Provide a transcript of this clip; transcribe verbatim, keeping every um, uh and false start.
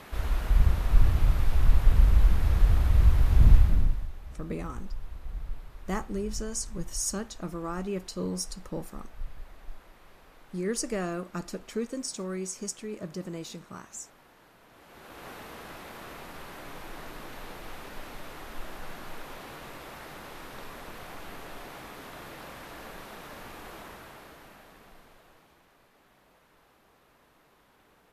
for beyond. That leaves us with such a variety of tools to pull from. Years ago, I took Truth in Stories History of Divination class.